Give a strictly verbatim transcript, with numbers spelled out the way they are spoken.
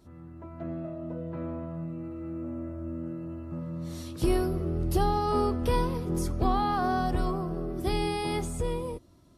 You don't get what all this is.